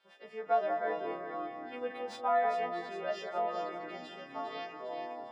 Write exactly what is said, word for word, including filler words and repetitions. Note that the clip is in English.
If your brother heard you, he would conspire against you as your uncle did against your father.